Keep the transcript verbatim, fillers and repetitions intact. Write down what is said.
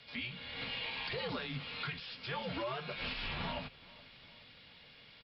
Pele could still run a